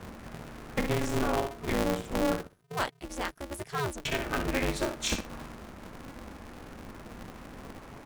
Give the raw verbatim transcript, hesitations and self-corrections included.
It is not used for. What exactly was the cause of it? Human research.